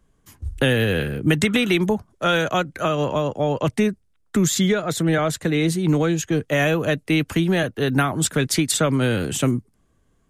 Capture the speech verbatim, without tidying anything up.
Øh, men det blev limbo, øh, og, og, og, og, og det du siger, og som jeg også kan læse i Nordjyske, er jo, at det er primært øh, navnets kvalitet, som, øh, som